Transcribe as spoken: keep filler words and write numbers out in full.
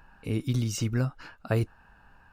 et illisible a été